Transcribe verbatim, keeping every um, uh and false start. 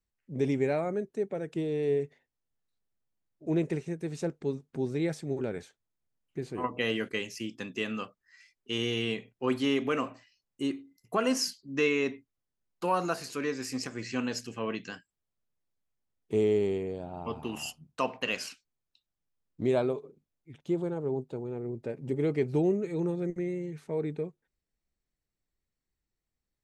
deliberadamente para que una inteligencia artificial pod- podría simular eso, pienso yo. Ok, ok, sí, te entiendo. Eh, oye, bueno, eh, ¿cuál es de todas las historias de ciencia ficción es tu favorita? Eh, O ah, tus top tres. mira, lo, qué buena pregunta, buena pregunta. Yo creo que Dune es uno de mis favoritos.